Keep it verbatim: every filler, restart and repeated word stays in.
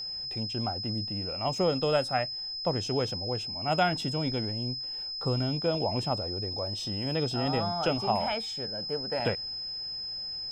停止买 D V D 了，然后所有人都在猜到底是为什么？为什么？那当然，其中一个原因可能跟网络下载有点关系，因为那个时间点正好、哦、已经开始了，对不对？对。